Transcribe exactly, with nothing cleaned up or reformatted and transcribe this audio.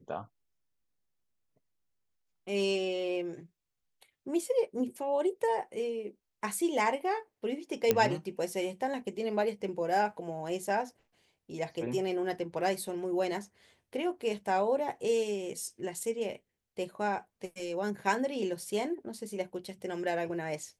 ¿Está? Eh, mi serie, mi favorita, eh, así larga, porque viste que hay varios Ujú, tipos de series. Están las que tienen varias temporadas como esas, y las que sí. tienen una temporada y son muy buenas. Creo que hasta ahora es la serie The, Hua- The cien, los cien. No sé si la escuchaste nombrar alguna vez.